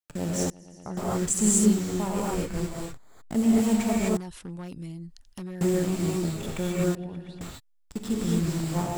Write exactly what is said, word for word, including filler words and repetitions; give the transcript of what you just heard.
Because our receiving quiet people. I mean, I had trouble enough from white men, American men, during the wars, to keep them in the wall.